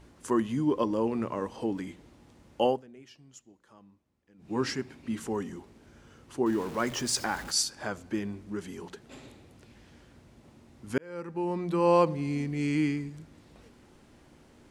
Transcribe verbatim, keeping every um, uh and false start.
For you alone are holy. All the nations will come and worship before you, for your righteous acts have been revealed. Verbum Domini.